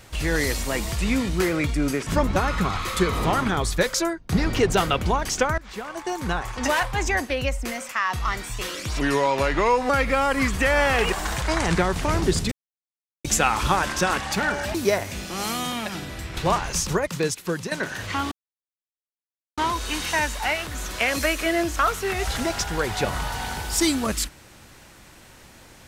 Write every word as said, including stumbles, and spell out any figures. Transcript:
Curious, like, do you really do this? From Nikon to Farmhouse Fixer, New Kids on the Block star Jonathan Knight. What was your biggest mishap on stage? We were all like, oh my God, he's dead. And our farm to studio makes a hot dot turn. Yay. Mm. Plus, breakfast for dinner. Hello, it has eggs and bacon and sausage. Next, Rachel. See what's